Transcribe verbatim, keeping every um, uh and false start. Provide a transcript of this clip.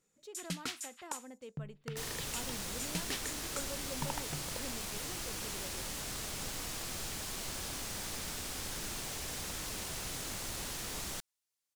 வெற்றிகரமான சட்ட ஆவணத்தை படித்து அதை முழுமையாக புரிந்து கொள்வது என்பது என்னை பெருமைப்படுத்துகிறது.